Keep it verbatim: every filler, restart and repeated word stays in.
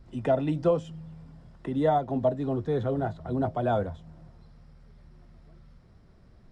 Y Carlitos, quería compartir con ustedes algunas, algunas palabras.